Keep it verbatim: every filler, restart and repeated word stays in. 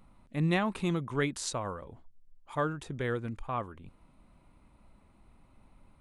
And now came a great sorrow, harder to bear than poverty.